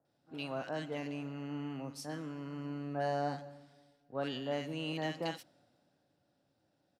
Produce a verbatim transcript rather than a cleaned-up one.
وأجل مسمى والذين كفروا